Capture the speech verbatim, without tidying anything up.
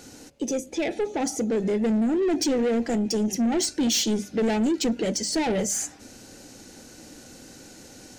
It is therefore possible that the known material contains more species belonging to Plateosaurus.